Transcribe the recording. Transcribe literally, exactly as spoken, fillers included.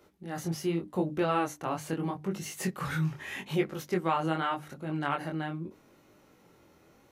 Já jsem si ji koupila, stála sedm a půl tisíce korun. Je prostě vázaná v takovém nádherném